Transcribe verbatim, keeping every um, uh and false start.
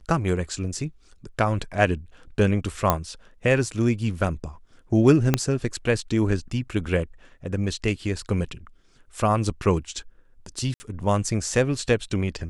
"Come, Your Excellency," the Count added, turning to Franz. "Here is Luigi Vampa, who will himself express to you his deep regret at the mistake he has committed." Franz approached, the chief advancing several steps to meet him.